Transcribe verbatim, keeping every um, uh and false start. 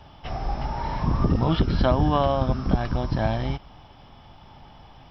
Bố thật xấu, không tài con trai.